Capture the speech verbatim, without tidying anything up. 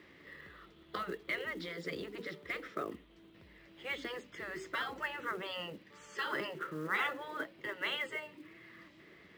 of images that you could just pick from. Huge thanks to Spellplane for being so incredible and amazing.